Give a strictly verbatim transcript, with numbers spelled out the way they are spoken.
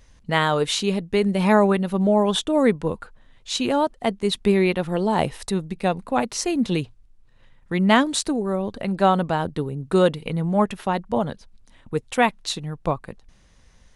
Now, if she had been the heroine of a moral storybook, she ought at this period of her life to have become quite saintly, renounced the world and gone about doing good in a mortified bonnet, with tracts in her pocket.